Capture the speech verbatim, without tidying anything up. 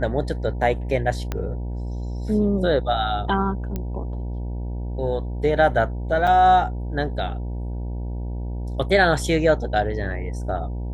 もうちょっと体験らしく、うん、例えば、あ観光お寺だったら、なんか、お寺の修行とかあるじゃないですか。